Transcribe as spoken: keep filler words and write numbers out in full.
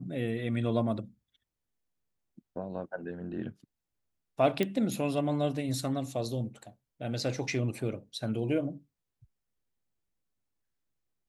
e, emin olamadım. Vallahi ben de emin değilim. Fark ettin mi? Son zamanlarda insanlar fazla unutkan. Ben mesela çok şey unutuyorum. Sende oluyor mu?